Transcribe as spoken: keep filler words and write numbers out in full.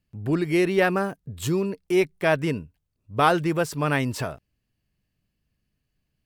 बुल्गेरियामा जुन एकका दिन बाल दिवस मनाइन्छ।